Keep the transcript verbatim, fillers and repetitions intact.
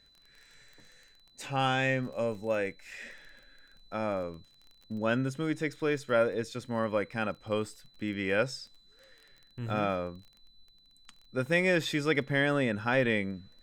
time of like uh when this movie takes place. Rather, it's just more of like kind of post B V S. Mm-hmm. Uh, the thing is, she's like apparently in hiding